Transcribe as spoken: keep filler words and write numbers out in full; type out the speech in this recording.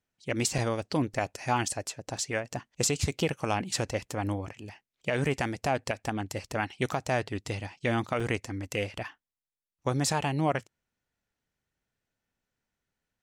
ja missä he voivat tuntea, että he ansaitsevat asioita, ja siksi kirkolla on iso tehtävä nuorille. Ja yritämme täyttää tämän tehtävän, joka täytyy tehdä ja jonka yritämme tehdä. Voimme saada nuoret